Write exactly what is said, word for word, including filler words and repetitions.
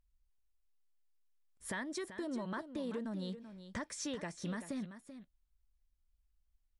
さんじゅっぷんも待っているのにタクシーが来ません。